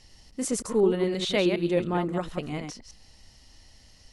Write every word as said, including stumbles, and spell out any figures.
This is cool and in the shade if you don't mind roughing it.